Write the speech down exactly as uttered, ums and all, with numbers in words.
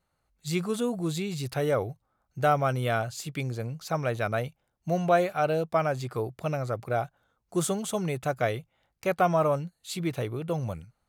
जिगुजौ गुजि जिथाइआव दामानिया शिपिंजों सामलायजानाय मुंबाई आरो पाणाजीखौ फोनांजाबग्रा गुसुं समनि थाखाय केटामारन सिबिथायबो दंमोन।